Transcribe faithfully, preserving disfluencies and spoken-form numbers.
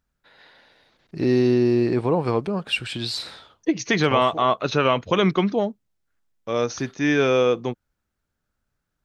Et, et voilà, on verra bien, hein, qu'est-ce que je te dise. Tu sais que tu sais que j'avais Pas un, faux. un- j'avais un problème comme toi, hein. Euh, c'était euh, donc